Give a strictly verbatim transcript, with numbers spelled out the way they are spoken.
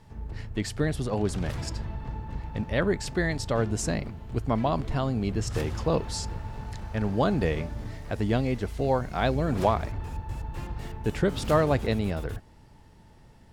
The experience was always mixed, and every experience started the same, with my mom telling me to stay close. And one day, at the young age of four, I learned why. The trip started like any other.